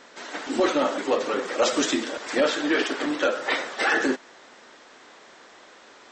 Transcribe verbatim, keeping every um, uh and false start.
Можно приклад распустить? Я соберешь, что-то не так.